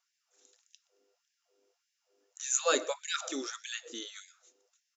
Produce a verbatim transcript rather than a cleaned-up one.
Дизлайк, поправьте уже, блядь, ее.